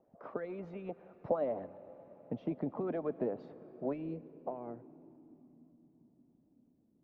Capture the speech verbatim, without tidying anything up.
crazy plan. And she concluded with this: we are